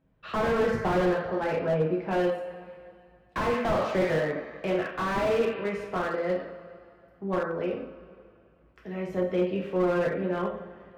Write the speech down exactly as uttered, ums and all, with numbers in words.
how to respond in a polite way, because I felt triggered, and I responded warmly, and I said, thank you for, you know,